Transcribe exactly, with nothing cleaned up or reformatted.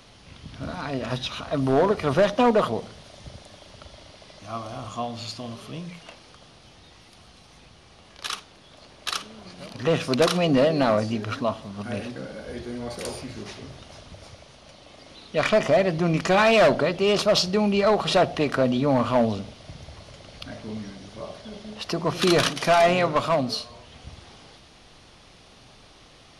Hij heeft een behoorlijk gevecht nodig hoor. Ja, maar ja, ganzen is toch nog flink. Het licht wordt ook minder, hè, nou, die beslag van het licht. Eten was ook niet zo. Ja, gek hè, dat doen die kraaien ook hè. Het eerste wat ze doen, die ogen uitpikken, die jonge ganzen. Een stuk of vier kraaien op een gans.